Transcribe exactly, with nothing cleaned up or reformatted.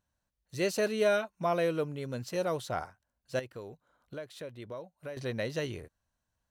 जेसेरीआ मालयालमनि मोनसे रावसा जायखौ लक्षद्वीपआव रायज्लायनाय जायो।